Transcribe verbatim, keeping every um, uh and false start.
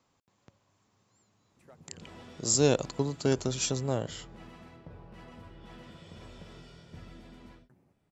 The, откуда ты это еще знаешь?